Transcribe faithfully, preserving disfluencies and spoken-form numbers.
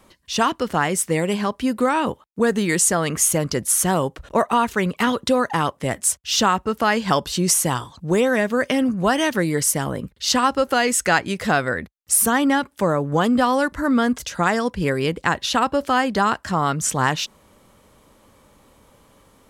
Shopify's there to help you grow. Whether you're selling scented soap or offering outdoor outfits, Shopify helps you sell. Wherever and whatever you're selling, Shopify's got you covered. Sign up for a one dollar per month trial period at shopify.com slash